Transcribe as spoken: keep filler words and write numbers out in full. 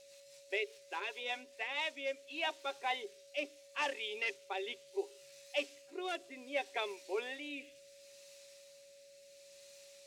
Vedaviem taviem iapakal es arine palikku. Es kruotiniakam bullis.